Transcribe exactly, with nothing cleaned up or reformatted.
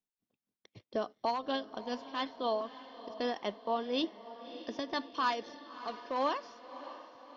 The organ of this catalog is very euphonic, and centerpipes, of course.